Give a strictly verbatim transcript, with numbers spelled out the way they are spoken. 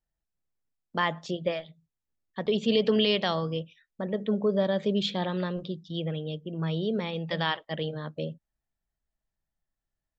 बातचीत है। हाँ तो इसीलिए तुम लेट आओगे। मतलब तुमको जरा से भी शर्म नाम की चीज नहीं है कि मई मैं इंतजार कर रही हूँ यहाँ पे।